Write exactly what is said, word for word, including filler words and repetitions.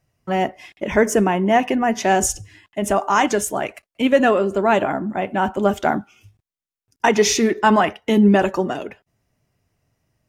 it. It hurts in my neck and my chest. And so I just like, even though it was the right arm, right, not the left arm, I just shoot, I'm like in medical mode.